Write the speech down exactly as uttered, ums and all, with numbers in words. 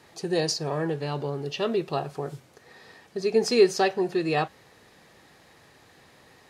to this that aren't available on the Chumby platform. As you can see, it's cycling through the app.